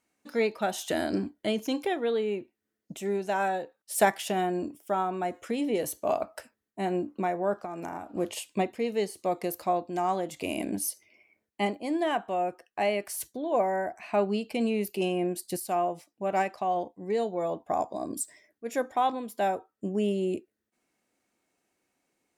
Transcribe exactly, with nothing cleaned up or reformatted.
Great question. I think I really drew that section from my previous book and my work on that, which my previous book is called Knowledge Games. And in that book, I explore how we can use games to solve what I call real-world problems, which are problems that we